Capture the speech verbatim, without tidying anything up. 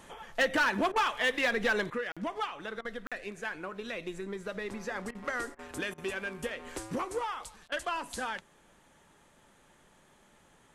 Hey, Kyle, what wow? Hey, the other girl, them crazy. What wow? Let us make it play. Inside, no delay. This is Mister Baby Jam. We burn, lesbian and gay. What wow? Hey, bastard.